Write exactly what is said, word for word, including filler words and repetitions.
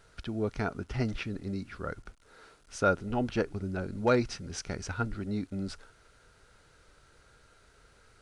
to work out the tension in each rope. So an object with a known weight, in this case one hundred newtons,